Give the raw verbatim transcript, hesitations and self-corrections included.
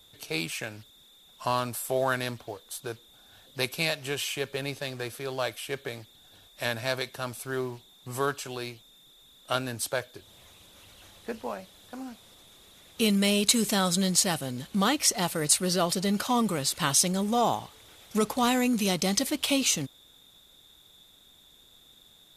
on foreign imports, that they can't just ship anything they feel like shipping and have it come through virtually uninspected. Good boy. Come on. In May two thousand seven, Mike's efforts resulted in Congress passing a law requiring the identification